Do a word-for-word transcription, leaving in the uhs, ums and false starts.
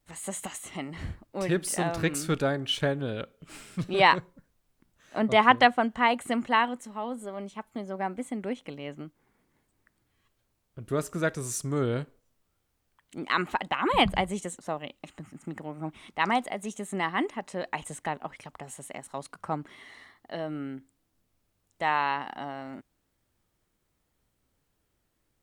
was ist das denn? Und, Tipps und ähm, Tricks für deinen Channel. Ja. Und okay. Der hat davon ein paar Exemplare zu Hause und ich habe es mir sogar ein bisschen durchgelesen. Und du hast gesagt, das ist Müll. Am, damals, als ich das, sorry, ich bin ins Mikro gekommen, damals, als ich das in der Hand hatte, als es gerade, auch ich glaube, das ist erst rausgekommen, ähm, da, äh,